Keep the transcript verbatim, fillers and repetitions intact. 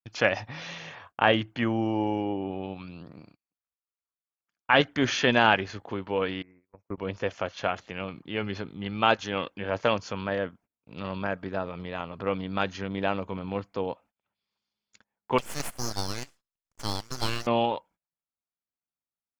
Cioè, hai più, mm, hai più scenari su cui puoi, con cui puoi interfacciarti, no? Io mi, so- mi immagino, in realtà non sono mai, non ho mai abitato a Milano, però mi immagino Milano come molto col- Milano